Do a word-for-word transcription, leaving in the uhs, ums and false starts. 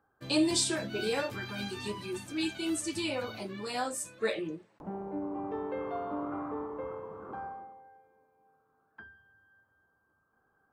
In this short video, we're going to give you three things to do in Wales, Britain.